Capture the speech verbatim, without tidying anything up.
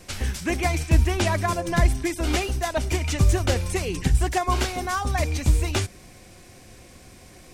The Gangsta D, I got a nice piece of meat that'll fit you to the T. So come on me and I'll let you see.